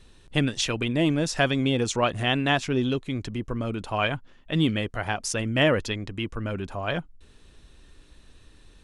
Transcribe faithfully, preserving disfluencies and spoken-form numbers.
Him that shall be nameless, having me at his right hand, naturally looking to be promoted higher, and you may perhaps say meriting to be promoted higher.